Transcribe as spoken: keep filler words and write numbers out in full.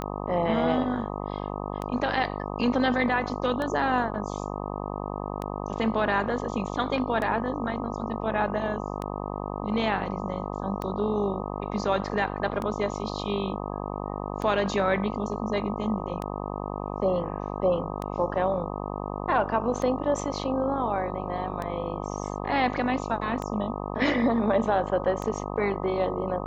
É... Ah, então, é, então, na verdade, todas as, as temporadas, assim, são temporadas, mas não são temporadas lineares, né? São tudo episódios que dá, que dá pra você assistir fora de ordem que você consegue entender. Sim, sim, qualquer um. É, eu acabo sempre assistindo na ordem, né? Mas. É, porque é mais fácil, né? É mais fácil, até você se perder ali na